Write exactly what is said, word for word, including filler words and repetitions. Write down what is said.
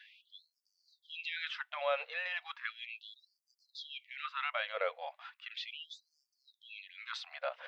현장에 출동한 일일구 대원도 변호사를 발견하고 김씨를 넘겼습니다.